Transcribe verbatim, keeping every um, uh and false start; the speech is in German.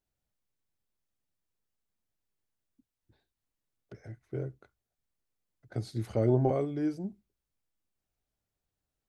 Bergwerk. Kannst du die Frage nochmal lesen?